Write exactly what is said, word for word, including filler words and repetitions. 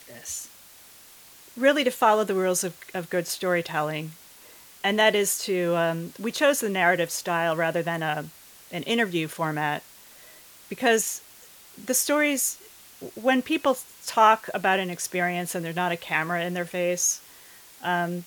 this. Really to follow the rules of, of good storytelling. And that is to, um, we chose the narrative style rather than a an interview format, because the stories, when people talk about an experience and there's not a camera in their face, um,